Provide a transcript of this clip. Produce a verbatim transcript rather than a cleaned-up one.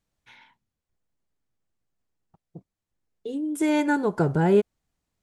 印税なのか、倍